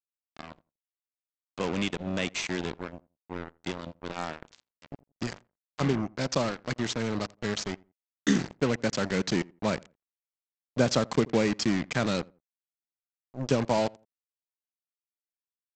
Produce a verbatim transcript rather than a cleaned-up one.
Um, but we need to make sure that we're we're dealing with ours. Yeah, I mean that's our, like you're saying about the Pharisee. I feel like that's our go-to. Like that's our quick way to kind of dump off